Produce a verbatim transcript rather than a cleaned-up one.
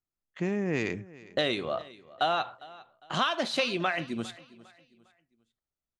اوكي. ايوه. آه هذا الشيء ما عندي مشكله.